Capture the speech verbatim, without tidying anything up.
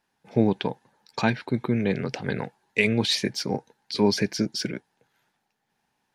保護と回復訓練のための援護施設を増設する